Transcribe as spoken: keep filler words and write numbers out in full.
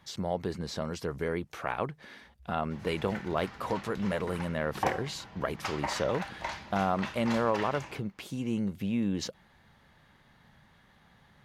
small business owners. They're very proud. Um, they don't like corporate meddling in their affairs, rightfully so. Um, and there are a lot of competing views